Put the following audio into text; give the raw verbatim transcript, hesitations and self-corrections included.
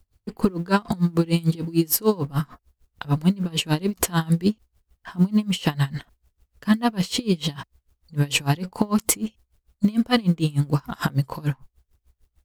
Kuruga omu burengye bw'izooba abamwe nibajwara ebitambi hamwe n'emishanana kandi abashaija nibajwara ekooti n'empare ndaingwa aha mikoro.